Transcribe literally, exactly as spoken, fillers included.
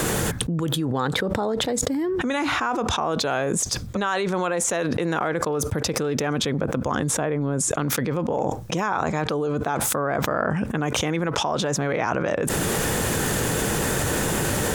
Would you want to apologize to him? I mean, I have apologized. Not even what I said in the article was particularly damaging, but the blindsiding was unforgivable. Yeah, like I have to live with that forever, and I can't even apologize my way out of it. It's